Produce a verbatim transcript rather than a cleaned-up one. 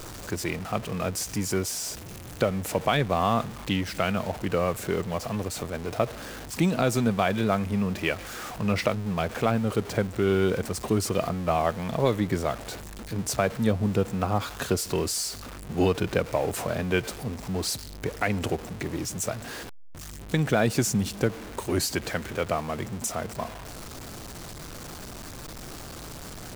gesehen hat. Und als dieses dann vorbei war, die Steine auch wieder für irgendwas anderes verwendet hat. Es ging also eine Weile lang hin und her. Und da standen mal kleinere Tempel, etwas größere Anlagen. Aber wie gesagt, im zweiten Jahrhundert nach Christus wurde der Bau vollendet und muss beeindruckend gewesen sein. Wenngleich es nicht der größte Tempel der damaligen Zeit war.